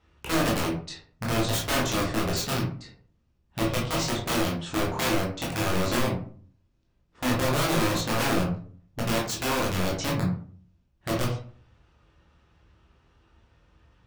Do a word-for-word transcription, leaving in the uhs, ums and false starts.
Candidate knows a schedule for the state, and begins his games required to carry his own. For the weather is to Ireland, without exploring the Attica, and the